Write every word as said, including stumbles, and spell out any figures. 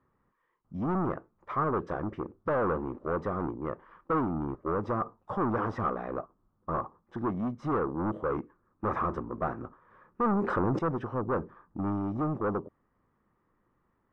以免他的展品到了你国家里面被你国家扣押下来了啊，这个一介无回，那他怎么办呢？那你可能接着就会问，你英国的